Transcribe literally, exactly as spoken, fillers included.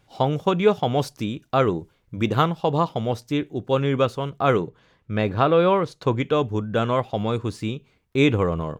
সংসদীয় সমষ্টি আৰু বিধানসভা সমষ্টিৰ উপ-নিৰ্বাচন আৰু মেঘালয়ৰ স্থগিত ভোটদানৰ সময়সূচী এই ধৰণৰ: